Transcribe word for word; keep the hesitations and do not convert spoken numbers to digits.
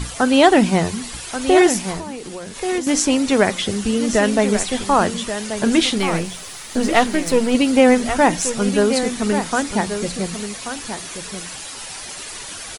On the other hand, On the there's, other hand, there's the same direction being done by Mister Hodge, a missionary, whose efforts are leaving their impress on those who come in contact with him.